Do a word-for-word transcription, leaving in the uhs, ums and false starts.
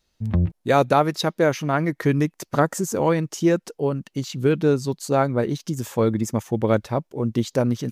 Ja, David, ich habe ja schon angekündigt, praxisorientiert und ich würde sozusagen, weil ich diese Folge diesmal vorbereitet habe und dich dann nicht ins